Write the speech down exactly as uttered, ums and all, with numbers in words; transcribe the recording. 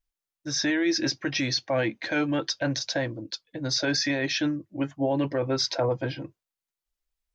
The series is produced by KoMut Entertainment in association with Warner Brothers Television.